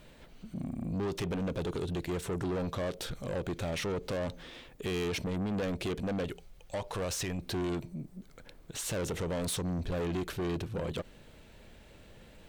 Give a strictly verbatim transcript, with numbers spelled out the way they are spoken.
múlt évben ünnepeltük az ötödik évfordulónkat alapítás óta, és még mindenképp nem egy akkora szintű szervezetre van szó, mint például Liquid, vagy